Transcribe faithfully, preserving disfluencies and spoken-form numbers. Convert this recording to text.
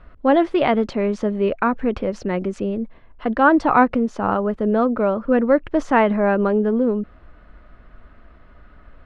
One of the editors of the Operatives magazine had gone to Arkansas with a mill girl who had worked beside her among the loom.